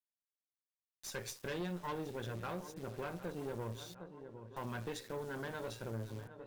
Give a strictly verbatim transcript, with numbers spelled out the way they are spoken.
S'extreien olis vegetals de plantes i llavors, el mateix que una mena de cervesa.